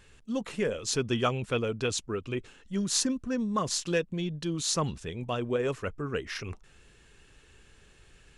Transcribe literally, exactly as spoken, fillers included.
"Look here," said the young fellow desperately, "you simply must let me do something by way of reparation."